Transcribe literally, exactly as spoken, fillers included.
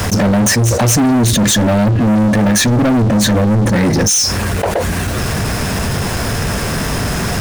Las galaxias ha sido distorsionada en la interacción gravitacional entre ellas.